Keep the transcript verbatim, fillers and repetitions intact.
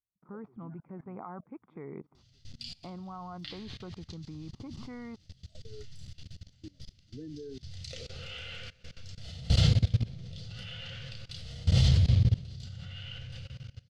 personal because they are pictures. And while on Facebook it can be pictures,